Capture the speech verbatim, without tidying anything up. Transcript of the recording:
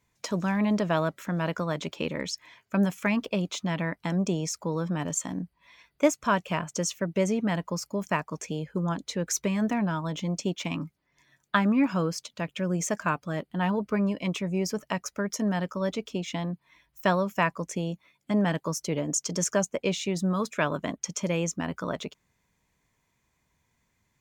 to learn and develop for medical educators from the Frank H. Netter, M D School of Medicine. This podcast is for busy medical school faculty who want to expand their knowledge in teaching. I'm your host, Doctor Lisa Coplet, and I will bring you interviews with experts in medical education, fellow faculty, and medical students to discuss the issues most relevant to today's medical education.